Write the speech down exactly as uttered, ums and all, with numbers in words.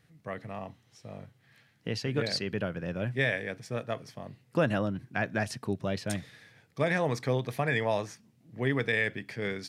broken arm. So yeah, so you got yeah. to see a bit over there though. Yeah, yeah, so that, that was fun. Glen Helen, that, that's a cool place, eh? Glen Helen was cool. The funny thing was, we were there because